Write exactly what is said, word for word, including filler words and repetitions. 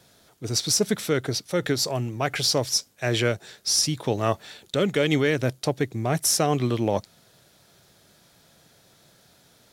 with a specific focus focus on Microsoft's Azure S Q L. Now, don't go anywhere. That topic might sound a little odd.